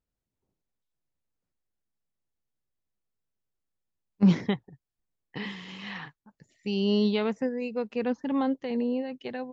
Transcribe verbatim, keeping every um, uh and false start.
Sí, yo a veces digo, quiero ser mantenida, quiero